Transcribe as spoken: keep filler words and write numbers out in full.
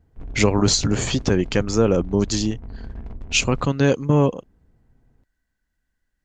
Genre le, le feat avec Hamza, la maudit. Je crois qu'on est mort.